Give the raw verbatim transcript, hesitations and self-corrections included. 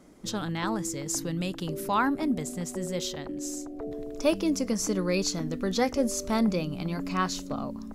analysis when making farm and business decisions. Take into consideration the projected spending and your cash flow.